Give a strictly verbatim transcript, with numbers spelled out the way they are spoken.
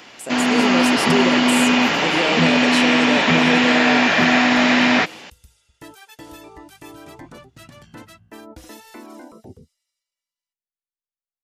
So these are mostly students of yoga that share that